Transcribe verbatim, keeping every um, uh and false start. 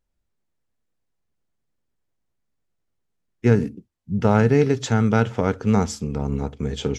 Ya daireyle çember farkını aslında anlatmaya çalışıyorum.